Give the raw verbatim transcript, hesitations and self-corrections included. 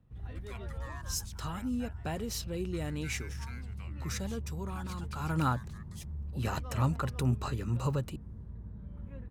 स्थानीय प्यारिस् रैल्यानेषु कुशलचोराणां कारणात् यात्रां कर्तुं भयं भवति।